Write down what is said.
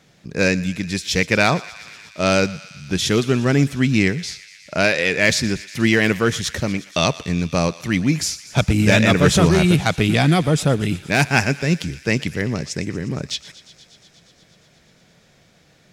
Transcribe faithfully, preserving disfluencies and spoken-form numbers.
and you can just check it out. Uh, the show's been running three years. Uh, it, actually, the three-year anniversary is coming up in about three weeks. Happy that anniversary! Happy anniversary! Thank you, thank you very much. Thank you very much.